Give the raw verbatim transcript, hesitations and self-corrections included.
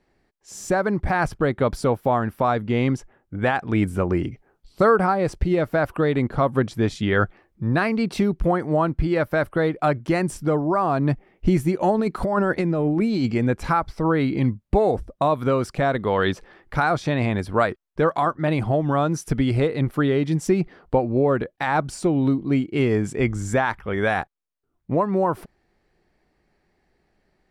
Seven pass breakups so far in five games. That leads the league. Third highest P F F grade in coverage this year. ninety-two point one P F F grade against the run. He's the only corner in the league in the top three in both of those categories. Kyle Shanahan is right. There aren't many home runs to be hit in free agency, but Ward absolutely is exactly that. One more.